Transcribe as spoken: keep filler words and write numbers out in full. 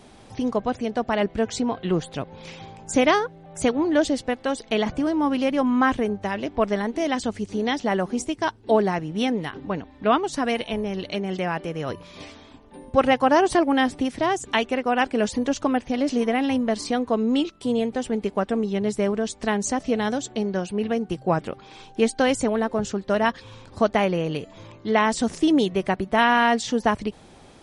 cinco por ciento para el próximo lustro. Será, según los expertos, el activo inmobiliario más rentable por delante de las oficinas, la logística o la vivienda. Bueno, lo vamos a ver en el, en el debate de hoy. Por recordaros algunas cifras, hay que recordar que los centros comerciales lideran la inversión con mil quinientos veinticuatro millones de euros transaccionados en dos mil veinticuatro. Y esto es según la consultora J L L. La Socimi de capital sudafricana